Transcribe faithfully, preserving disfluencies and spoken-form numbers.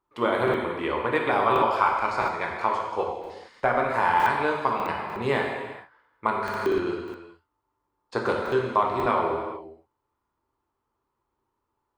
ดูแลให้เป็นคนเดียวไม่ได้แปลว่าเราขาดทักษะในการเข้าสังคมแต่ปัญหาเรื่องความเหงาเนี่ยมันคือจะเกิดขึ้นตอนที่เรา